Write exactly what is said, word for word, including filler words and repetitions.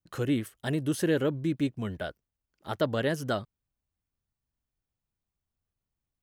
खरीफ आनी दुसरें रब्बी पीक म्हणटात. आतां बरेंचदां